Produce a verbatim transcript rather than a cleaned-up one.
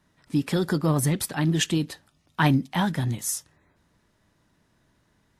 Wie Kierkegaard selbst eingesteht, ein Ärgernis.